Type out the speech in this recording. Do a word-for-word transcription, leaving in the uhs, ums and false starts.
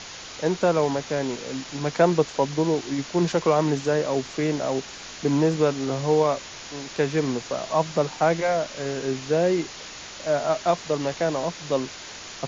انت لو مكاني، المكان بتفضله يكون شكله عامل ازاي او فين؟ او بالنسبة اللي هو كجيم، فافضل حاجة آه، ازاي آه، افضل مكان او افضل